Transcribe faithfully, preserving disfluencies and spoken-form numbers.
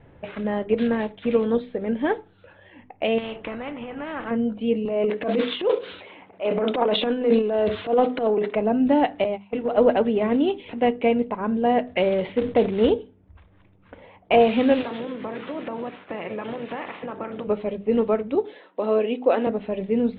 احنا جبنا كيلو ونص منها. آه كمان هنا عندي الكابتشو آه برضو علشان السلطة والكلام ده آه حلو قوي قوي يعني. ده كانت عاملة آه ستة جنيه. آه هنا الليمون برضو دوت الليمون ده احنا برضو بفرزنه برضو، وهوريكم انا بفرزنه